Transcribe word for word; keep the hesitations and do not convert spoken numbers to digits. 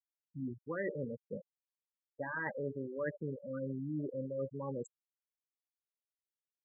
you were innocent. God is working on you in those moments.